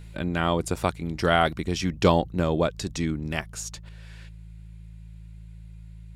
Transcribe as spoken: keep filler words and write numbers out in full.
and now it's a fucking drag because you don't know what to do next.